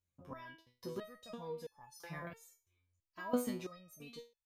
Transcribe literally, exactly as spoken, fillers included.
brand delivered to homes across Paris. Allison joins me to